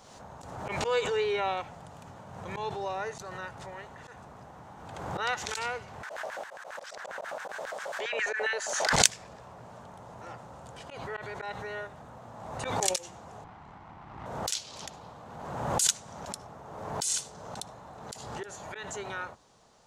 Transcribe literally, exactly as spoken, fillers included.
completely uh, immobilized on that point. Last mag. Babies in this. Uh, can't grab it back there. Too cold. Just venting out.